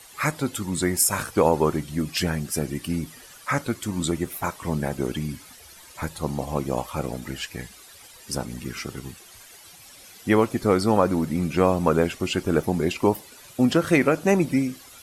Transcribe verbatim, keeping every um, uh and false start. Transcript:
حتی تو روزای سخت آوارگی و جنگ زدگی، حتی تو روزای فقر و نداری، حتی ماهای آخر عمرش که زمین گیر شده بود. یه بار که تازه اومده بود اینجا، مادرش پشت تلفن بهش گفت اونجا خیرات نمیدی؟